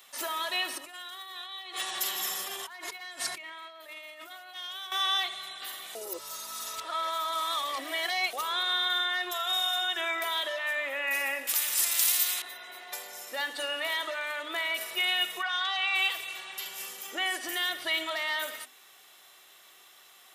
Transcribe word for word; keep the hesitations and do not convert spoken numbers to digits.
Than to ever make you cry. There's nothing left.